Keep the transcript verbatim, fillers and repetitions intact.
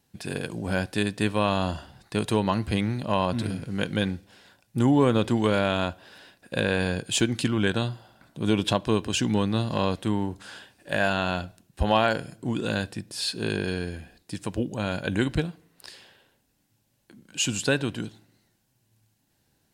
Det, uha, det, det, var, det, det var mange penge, og mm. det, men, men nu, når du er øh, sytten kilo lettere, det du tabte på, på syv måneder, og du er på vej ud af dit, øh, dit forbrug af, af lykkepiller, synes du stadig, det var dyrt?